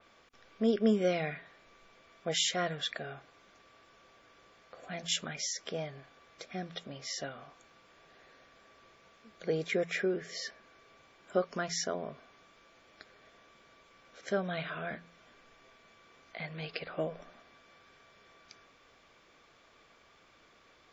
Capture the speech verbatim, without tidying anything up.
Meet me there, where shadows go. Quench my skin, tempt me so. Bleed your truths, hook my soul. Fill my heart and make it whole.